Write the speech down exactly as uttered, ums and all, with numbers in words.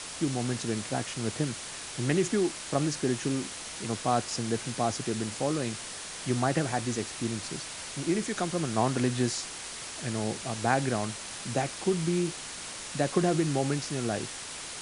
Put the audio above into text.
few moments of interaction with him. And many of you from the spiritual, you know, paths and different paths that you've been following, you might have had these experiences. And even if you come from a non-religious, you know, uh, background, that could be, that could have been moments in your life